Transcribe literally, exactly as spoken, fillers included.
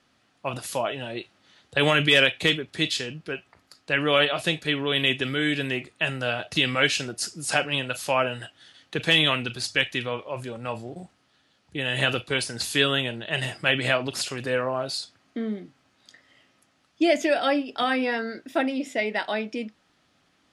of the fight. You know, they want to be able to keep it pictured, but they really, I think people really need the mood and the and the, the emotion that's, that's happening in the fight, and depending on the perspective of, of your novel, you know, how the person's feeling and, and maybe how it looks through their eyes. Mm. Yeah, so I, I um, funny you say that. I did